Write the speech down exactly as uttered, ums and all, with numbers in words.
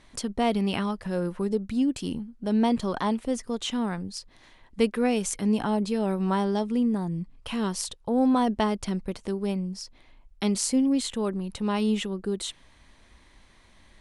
to bed in the alcove were the beauty, the mental and physical charms, the grace and the ardor of my lovely nun cast all my bad temper to the winds, and soon restored me to my usual good.